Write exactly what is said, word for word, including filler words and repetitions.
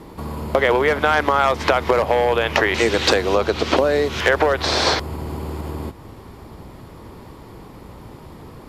Okay, well we have nine miles stuck with a hold entry. You can take a look at the plate. Airports.